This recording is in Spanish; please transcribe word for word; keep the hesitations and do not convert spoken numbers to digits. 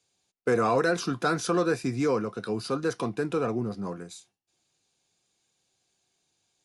Pero ahora el sultán solo decidió, lo que causó el descontento de algunos nobles.